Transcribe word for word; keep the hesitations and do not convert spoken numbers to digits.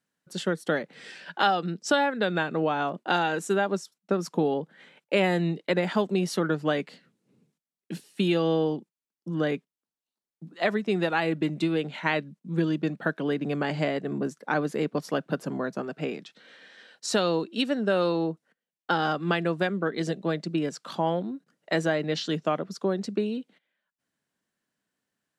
It's a short story. Um, so I haven't done that in a while. Uh, so that was that was cool. And and it helped me sort of like feel like everything that I had been doing had really been percolating in my head, and was I was able to like put some words on the page. So even though uh, my November isn't going to be as calm as I initially thought it was going to be,